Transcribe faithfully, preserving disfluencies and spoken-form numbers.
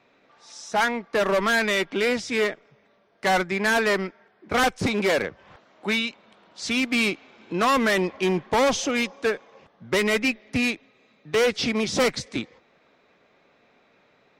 Sancte Romane Ecclesiae Cardinalem Ratzinger, qui sibi nomen imposuit Benedicti decimi sexti.